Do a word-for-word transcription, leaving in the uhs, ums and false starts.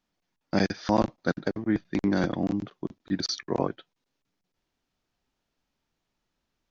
I thought that everything I owned would be destroyed.